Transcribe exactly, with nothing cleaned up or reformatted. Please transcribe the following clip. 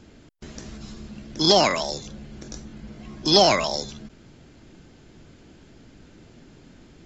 Laurel, laurel.